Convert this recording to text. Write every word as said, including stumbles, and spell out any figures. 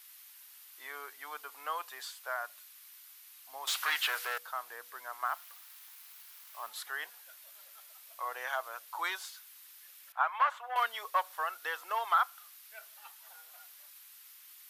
you you would have noticed that most preachers, they come, they bring a map on screen, or they have a quiz. I must warn you up front, there's no map.